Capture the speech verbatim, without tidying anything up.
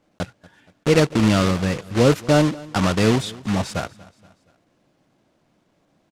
Era cuñado de Wolfgang Amadeus Mozart.